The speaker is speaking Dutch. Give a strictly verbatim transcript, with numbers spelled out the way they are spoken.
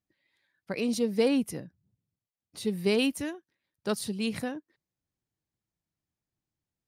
Waarin ze weten. Ze weten dat ze liegen.